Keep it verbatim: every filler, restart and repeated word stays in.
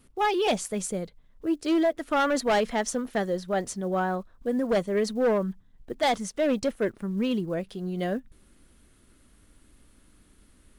Why, yes, they said, we do let the farmer's wife have some feathers once in a while when the weather is warm, but that is very different from really working, you know.